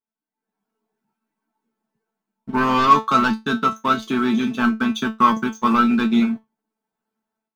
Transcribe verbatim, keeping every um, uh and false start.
Boro collected the first division championship trophy following the game.